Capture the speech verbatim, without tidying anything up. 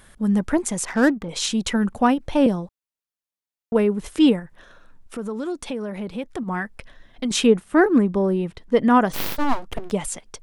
When the princess heard this, she turned quite pale, away with fear, for the little tailor had hit the mark, and she had firmly believed that not a soul could guess it.